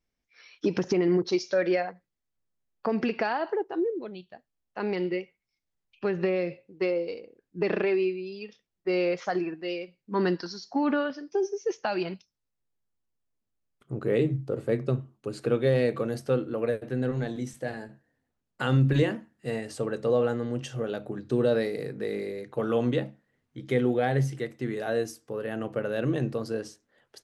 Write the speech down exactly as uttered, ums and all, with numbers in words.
Y pues tienen mucha historia complicada, pero también bonita, también de, pues de, de, de revivir, de salir de momentos oscuros, entonces está bien. Ok, perfecto. Pues creo que con esto logré tener una lista amplia, eh, sobre todo hablando mucho sobre la cultura de, de Colombia y qué lugares y qué actividades podría no perderme. Entonces,